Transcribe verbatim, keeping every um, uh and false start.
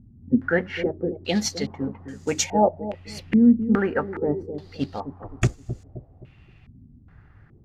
the Good Shepherd Institute, which helped spiritually oppressed people.